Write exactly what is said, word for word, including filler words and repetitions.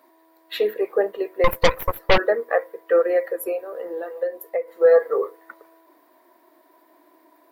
She frequently plays Texas Hold'em at Victoria Casino in London's Edgware Road.